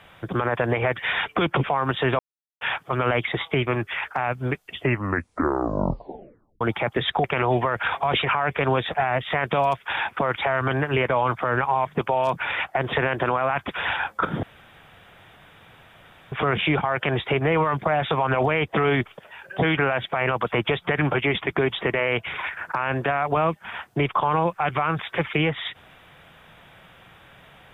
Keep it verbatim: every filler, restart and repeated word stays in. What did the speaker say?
at the minute, and they had good performances from the likes of Stephen uh, Stephen McDowell. When he kept the scoring over, Oisin Harkin was uh, sent off for Termon late on for an off-the-ball incident, and while that for Hugh Harkin's team, they were impressive on their way through to the last final, but they just didn't produce the goods today. And uh, well, Niamh Conaill advanced to face